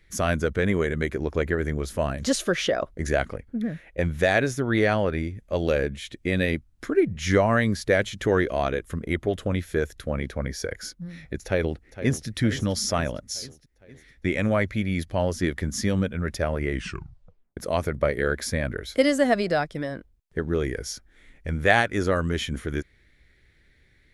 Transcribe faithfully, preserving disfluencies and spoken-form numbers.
signs up anyway to make it look like everything was fine. Just for show. Exactly. Mm-hmm. And that is the reality alleged in a pretty jarring statutory audit from April twenty-fifth, twenty twenty-six. Mm. It's titled, titled Institutional Silence, the N Y P D's Policy of Concealment and Retaliation. It's authored by Eric Sanders. It is a heavy document. It really is. And that is our mission for this